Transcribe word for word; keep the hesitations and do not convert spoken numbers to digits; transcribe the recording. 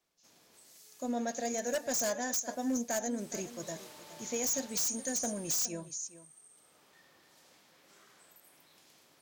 Com a metralladora pesada estava muntada en un trípode i feia servir cintes de munició.